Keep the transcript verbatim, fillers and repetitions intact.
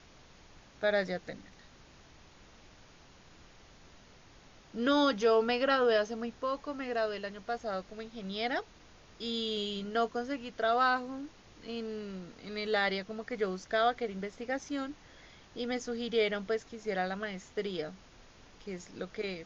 para ya tener. No, yo me gradué hace muy poco, me gradué el año pasado como ingeniera y no conseguí trabajo en, en el área como que yo buscaba, que era investigación, y me sugirieron pues que hiciera la maestría, que es lo que